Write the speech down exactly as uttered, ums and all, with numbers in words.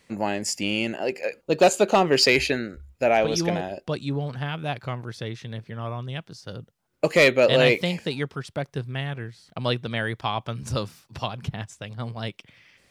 Weinstein. Like, like that's the conversation that I but was gonna. But you won't have that conversation if you're not on the episode. Okay, but and like, I think that your perspective matters. I'm like the Mary Poppins of podcasting. I'm like,